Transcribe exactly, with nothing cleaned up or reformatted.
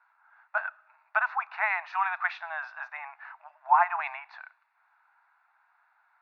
But, but if we can, surely the question is, is then, why do we need to?